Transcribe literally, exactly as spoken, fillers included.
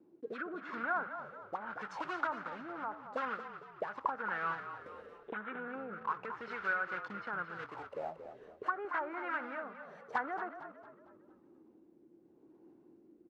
이러고 주면 와, 그 책임감 너무 막 좀 야속하잖아요. 김지민님 아껴 쓰시고요. 제가 김치 하나 보내드릴게요. 팔이사일 님은요. 자녀들